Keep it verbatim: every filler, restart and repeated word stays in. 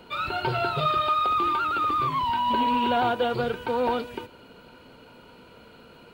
இல்லாதவர் போல்